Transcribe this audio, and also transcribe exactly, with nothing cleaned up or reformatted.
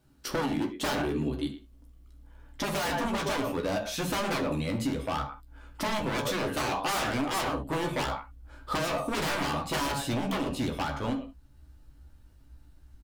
出于战略目的。这在中国政府的十三个五年计划、中国制造二零二五规划和互联网加行动计划中。